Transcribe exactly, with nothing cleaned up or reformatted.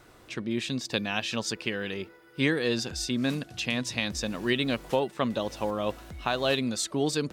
Contributions to national security. Here is Seaman Chance Hansen reading a quote from Del Toro, highlighting the school's importance